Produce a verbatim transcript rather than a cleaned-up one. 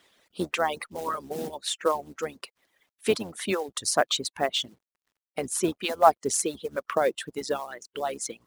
He drank more and more strong drink, fitting fuel to such his passion, and Sepia liked to see him approach with his eyes blazing.